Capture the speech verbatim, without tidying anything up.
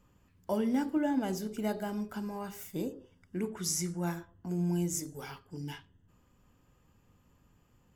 Olunaku lw'amazuukira ga Mukama waffe lukuzibwa mu mwezi gwa kuna.